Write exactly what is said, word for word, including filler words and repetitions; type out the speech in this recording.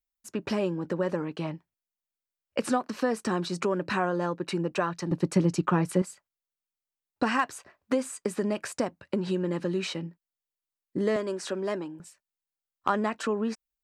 Must be playing with the weather again. It's not the first time she's drawn a parallel between the drought and the fertility crisis. Perhaps this is the next step in human evolution. Learnings from lemmings. Our natural resources